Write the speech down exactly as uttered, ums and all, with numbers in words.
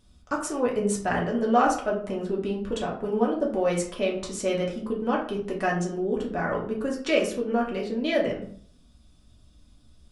Oxen were inspanned, and the last odd things were being put up when one of the boys came to say that he could not get the guns in the water barrel because Jess would not let him near them.